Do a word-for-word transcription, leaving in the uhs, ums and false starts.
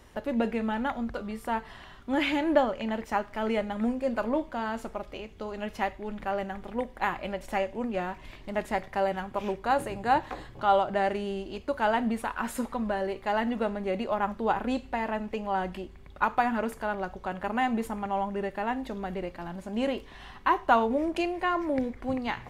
tapi bagaimana untuk bisa ngehandle inner child kalian yang mungkin terluka seperti itu, inner child wound kalian yang terluka, ah, inner child wound ya, inner child kalian yang terluka, sehingga kalau dari itu kalian bisa asuh kembali, kalian juga menjadi orang tua, reparenting lagi. Apa yang harus kalian lakukan? Karena yang bisa menolong diri kalian cuma diri kalian sendiri. Atau mungkin kamu punya